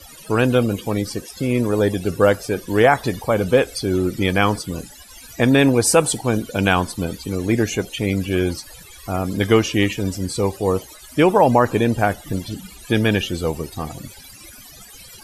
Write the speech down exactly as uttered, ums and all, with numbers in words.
referendum in twenty sixteen related to Brexit reacted quite a bit to the announcement. And then with subsequent announcements, you know, leadership changes, um, negotiations, and so forth, the overall market impact diminishes over time.